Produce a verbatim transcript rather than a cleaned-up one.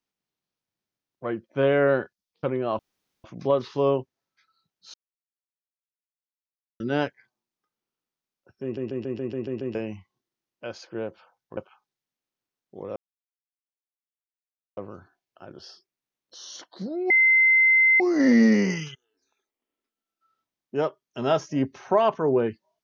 right there, cutting off blood flow. The neck. I think, think, think, think, think, think, think, S grip, grip, whatever. I just squeeze. Yep, and that's the proper way